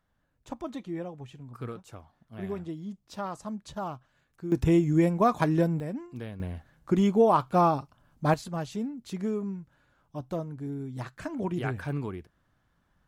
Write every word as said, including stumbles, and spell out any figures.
첫 번째 기회라고 보시는 겁니다. 그렇죠. 그리고 네. 이제 이 차, 삼 차 그 대유행과 관련된 네네. 그리고 아까 말씀하신 지금 어떤 그 약한 고리들, 약한 고리들